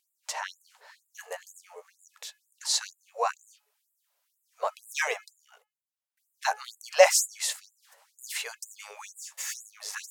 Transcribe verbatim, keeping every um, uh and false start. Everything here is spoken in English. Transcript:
ten, and then you removed a certain way. It might be very important. That might be less useful if you're dealing with themes that